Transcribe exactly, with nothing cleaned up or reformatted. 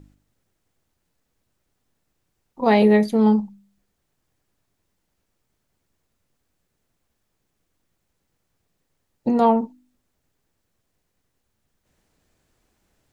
Ouais, exactement. Non.